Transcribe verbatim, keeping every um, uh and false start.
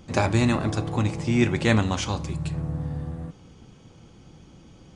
تعبانة وامتى بتكون كتير بكامل نشاطك.